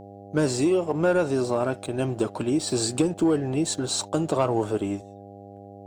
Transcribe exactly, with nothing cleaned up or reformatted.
Maziɣ mi ara d-iẓer akken amdakel-is zgant wallen-is leṣqent ɣer ubrid.